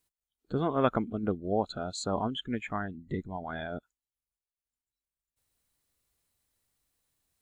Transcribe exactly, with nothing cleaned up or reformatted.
Doesn't look like I'm underwater, so I'm just going to try and dig my way out.